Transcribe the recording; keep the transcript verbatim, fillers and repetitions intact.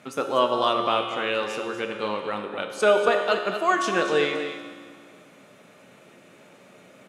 that love a lot about trails, so we're going to go around the web. So, but unfortunately,